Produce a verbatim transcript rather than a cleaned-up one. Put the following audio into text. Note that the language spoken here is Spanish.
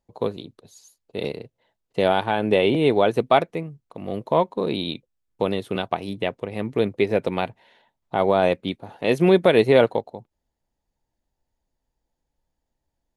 cocos y pues se, se bajan de ahí, igual se parten como un coco y pones una pajilla, por ejemplo, empieza a tomar agua de pipa. Es muy parecido al coco.